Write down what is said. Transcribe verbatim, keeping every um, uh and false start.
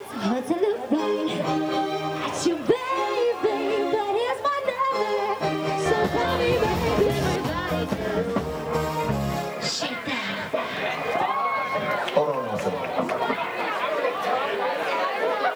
But to look right at you, baby, but here's my number, so call me baby, everybody just shake that. Hold on a second.